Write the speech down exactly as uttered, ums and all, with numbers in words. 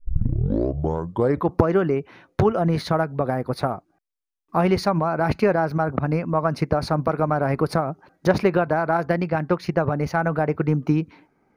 गएको पहिरोले पुल अनि सडक बगाएको छ। अहिलेसम्म राष्ट्रिय राजमार्ग भने मगनसित सम्पर्कमा रहेको छ, जसले गर्दा राजधानी गान्तोकसित भने सानो गाडीको निम्ति